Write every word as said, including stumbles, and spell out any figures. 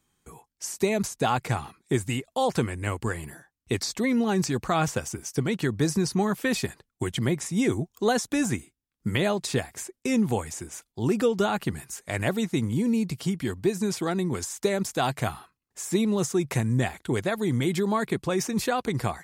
Stamps dot com is the ultimate no-brainer. It streamlines your processes to make your business more efficient, which makes you less busy. Mail checks, invoices, legal documents, and everything you need to keep your business running with Stamps dot com. Seamlessly connect with every major marketplace and shopping cart.